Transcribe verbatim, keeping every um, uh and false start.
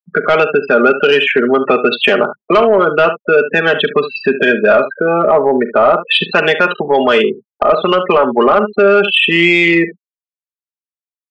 pe cale să se alăture și filmând toată scena. La un moment dat, Temi a început să se trezească, a vomitat și s-a necat cu vămăii. A sunat la ambulanță și